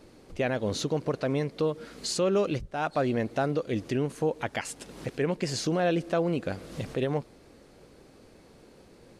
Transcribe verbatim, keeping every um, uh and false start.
Cristiana, con su comportamiento, solo le está pavimentando el triunfo a Kast. Esperemos que se sume a la lista única. Esperemos